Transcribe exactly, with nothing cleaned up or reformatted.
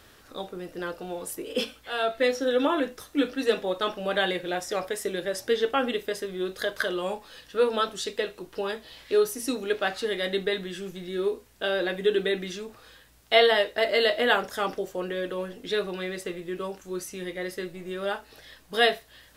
On peut maintenant commencer. Euh, personnellement, le truc le plus important pour moi dans les relations, en fait, c'est le respect. J'ai pas envie de faire cette vidéo très très longue. Je vais vraiment toucher quelques points. Et aussi, si vous voulez partir regarder Belle Bijou vidéo, euh, la vidéo de Belle Bijou, elle a, elle, elle est entrée en profondeur. Donc, j'ai vraiment aimé cette vidéo. Donc, vous pouvez aussi regarder cette vidéo là. Bref,